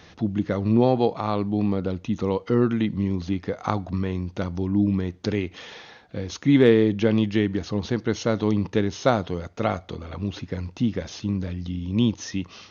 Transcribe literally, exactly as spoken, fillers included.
pubblica un nuovo album dal titolo Early Music Augmenta volume tre. Eh, scrive Gianni Gebbia: sono sempre stato interessato e attratto dalla musica antica sin dagli inizi